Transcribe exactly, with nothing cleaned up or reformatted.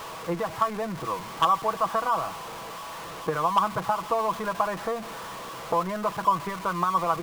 Ella está ahí dentro, a la puerta cerrada. Pero vamos a empezar todos, si le parece, poniendo ese concierto en manos de la